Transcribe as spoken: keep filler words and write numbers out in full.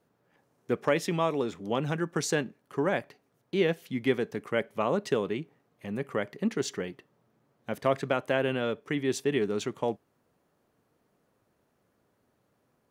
The pricing model is one hundred percent correct if you give it the correct volatility and the correct interest rate. I've talked about that in a previous video. Those are called